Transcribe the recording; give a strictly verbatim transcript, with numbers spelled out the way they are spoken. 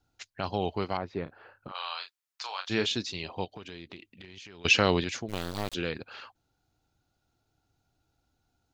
然后我会发现，呃，做完这些事情以后，或者连连续有个事儿我就出门了之类的。